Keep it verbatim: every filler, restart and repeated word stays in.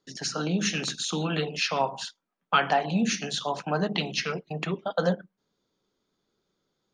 The solutions sold in shops are dilutions of mother tincture into other